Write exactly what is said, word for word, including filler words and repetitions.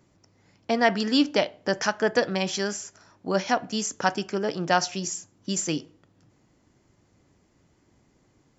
And I believe that the targeted measures will help these particular industries, he said.